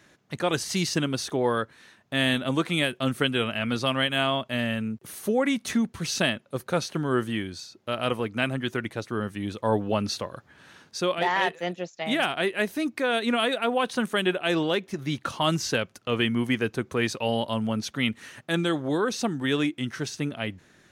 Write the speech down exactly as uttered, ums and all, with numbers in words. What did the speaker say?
It got a C Cinema score, and I'm looking at Unfriended on Amazon right now, and forty-two percent of customer reviews, uh, out of like nine hundred thirty customer reviews, are one star. So That's I, I, interesting. Yeah, I, I think, uh, you know, I, I watched Unfriended. I liked the concept of a movie that took place all on one screen. And there were some really interesting ideas